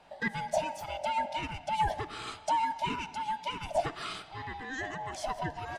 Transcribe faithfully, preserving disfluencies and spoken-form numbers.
Intensity, do you get it? Do you, do you get it? Do you get it? Immerse your